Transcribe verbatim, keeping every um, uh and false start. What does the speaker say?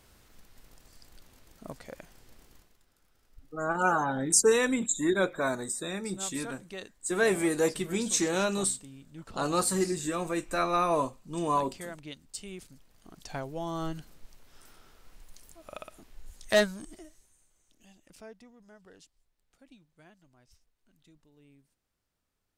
Ok. Ah, isso aí é mentira, cara. Isso aí é So now I'm mentira. starting to get Você vai uh, ver, daqui some vinte resources from anos, the new a nossa colonies. religião vai estar lá, ó, no Like here, alto. I'm getting tea from uh, Taiwan. Uh, and, and if I do remember, it's pretty random. I th- do believe